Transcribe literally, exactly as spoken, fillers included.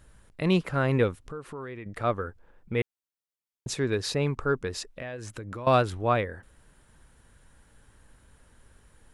Any kind of perforated cover may answer the same purpose as the gauze wire.